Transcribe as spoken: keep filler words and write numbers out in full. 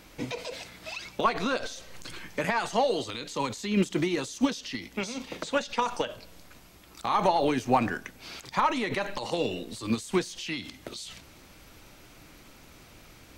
Like this. It has holes in it, so it seems to be a Swiss cheese. Mm-hmm. Swiss chocolate. I've always wondered, how do you get the holes in the Swiss cheese?